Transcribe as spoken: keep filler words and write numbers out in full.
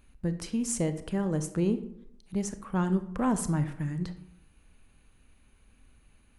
But he said carelessly, "It is a crown of brass, my friend."